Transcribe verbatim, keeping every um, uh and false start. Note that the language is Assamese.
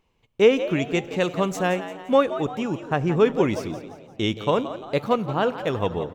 এই ক্ৰিকেট খেলখন চাই মই অতি উৎসাহী হৈ পৰিছোঁ! এইখন এখন ভাল খেল হ'ব।